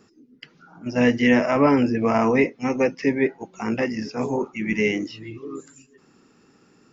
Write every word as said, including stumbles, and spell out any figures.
nzagira abanzi bawe nk'agatebe ukandagizaho ibirenge